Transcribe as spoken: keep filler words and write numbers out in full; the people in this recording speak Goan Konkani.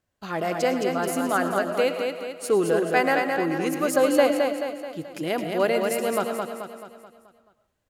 भाड्याच्या निवासी मालमत्तेंत सोलर पॅनल पयलींच बसयल्ले. कितलें बरें दिसलें म्हाका.